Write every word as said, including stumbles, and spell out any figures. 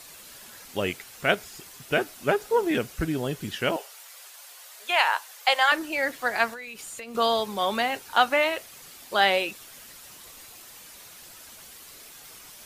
Like, that's, that's, that's going to be a pretty lengthy show. Yeah, and I'm here for every single moment of it. Like,